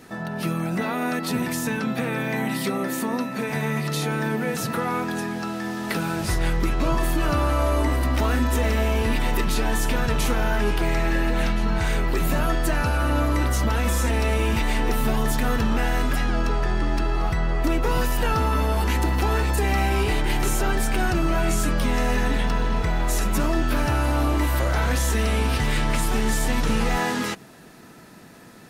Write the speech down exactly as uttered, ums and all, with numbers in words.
Your logic's impaired, your full picture is cropped. Cause we both know one day they're just gonna try again. Without doubt, might say if all's gonna mend. We both know that one day the sun's gonna rise again. So don't pout for our sake, cause this ain't the end.